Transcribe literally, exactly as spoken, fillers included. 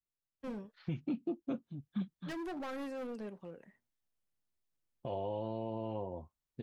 응. 연봉 많이 주는 데로 갈래. 어,